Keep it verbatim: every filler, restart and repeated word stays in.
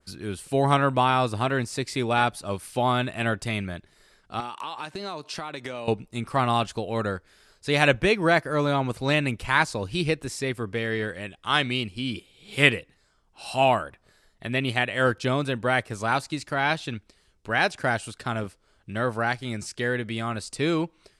It was four hundred miles, one hundred sixty laps of fun entertainment. Uh, I think I'll try to go in chronological order. So you had a big wreck early on with Landon Cassill. He hit the safer barrier, and I mean, he hit it hard. And then you had Eric Jones and Brad Keselowski's crash, and Brad's crash was kind of nerve-wracking and scary, to be honest, too.